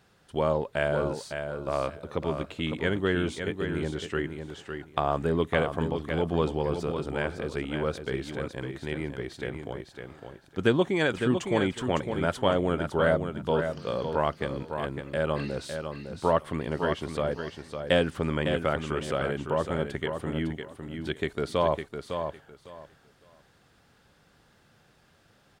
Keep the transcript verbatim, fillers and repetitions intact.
as well as, well as uh, a couple uh, of the key integrators, key integrators in the industry. In the industry. Um, they look at it from both global as well as, as an as a U S-based and, and Canadian-based standpoint. But they're looking at it through twenty twenty, and that's why I wanted to grab both uh, Brock and, and Ed on this. Brock from the integration side, Ed from the manufacturer side, and Brock, I'm going to take it from you to kick this off.